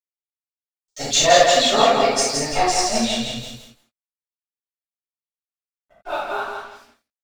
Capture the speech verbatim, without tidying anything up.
The church is right next to the gas station.